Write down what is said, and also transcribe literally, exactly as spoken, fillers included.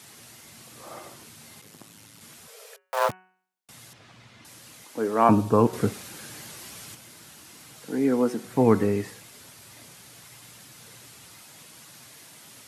We were on the boat for three or was it four days?